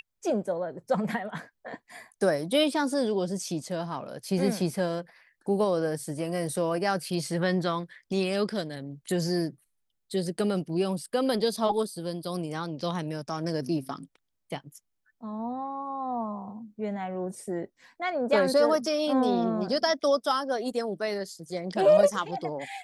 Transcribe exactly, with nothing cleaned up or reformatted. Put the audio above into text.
竞走的状态嘛。对，就是像是如果是骑车好了，其实骑车、嗯、Google 的时间跟你说要骑十分钟，你也有可能就是就是根本不用，根本就超过十分钟，你然后你都还没有到那个地方，这样子。哦，原来如此。那你这样子，对，所以会建议你、嗯、你就再多抓个 一点五 倍的时间，可能会差不多。